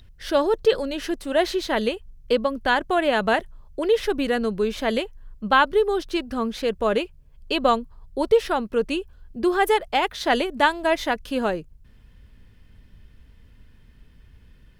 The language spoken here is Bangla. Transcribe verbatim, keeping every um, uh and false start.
শহরটি ঊনিশশো চুরাশি সালে এবং তারপরে আবার ঊনিশশো বিরানব্বই সালে বাবরি মসজিদ ধ্বংসের পরে এবং অতি সম্প্রতি দুহাজার এক সালে দাঙ্গার সাক্ষী হয়।